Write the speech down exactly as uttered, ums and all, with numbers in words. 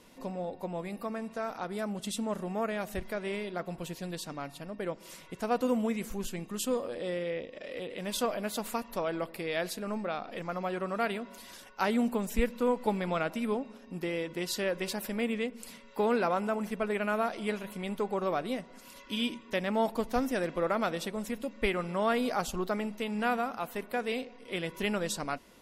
Como, como bien comenta, había muchísimos rumores acerca de la composición de esa marcha, ¿no? Pero estaba todo muy difuso. Incluso eh, en, esos, en esos factos en los que a él se le nombra hermano mayor honorario, hay un concierto conmemorativo de, de, ese, de esa efeméride con la Banda Municipal de Granada y el Regimiento Córdoba diez. Y tenemos constancia del programa de ese concierto, pero no hay absolutamente nada acerca del estreno de esa marcha.